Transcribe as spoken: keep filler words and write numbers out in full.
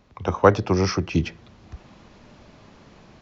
да хватит уже шутить